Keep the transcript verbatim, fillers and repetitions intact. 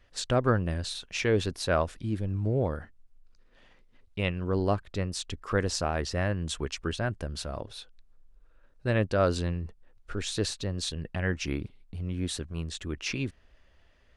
Stubbornness shows itself even more in reluctance to criticize ends which present themselves than it does in persistence and energy in use of means to achieve.